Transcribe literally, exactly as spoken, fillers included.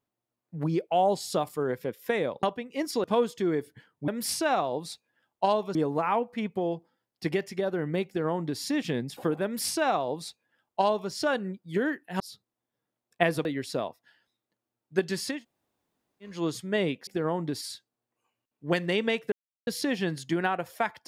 we all suffer if it fails. Helping insulate, opposed to if themselves, all of us, we allow people to get together and make their own decisions for themselves, all of a sudden, you're as a yourself. The decision Angeles makes their own decisions. When they make their decisions, do not affect